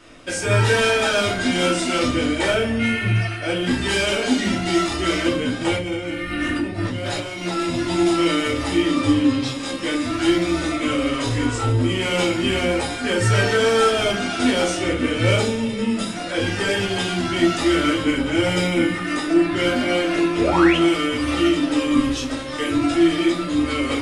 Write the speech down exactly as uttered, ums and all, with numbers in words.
سلام يا سلام القلب كلام ما فيش كان بينا خصم يا يا يا سلام يا سلام القلب كلام وكأنه ما فيش كان بينا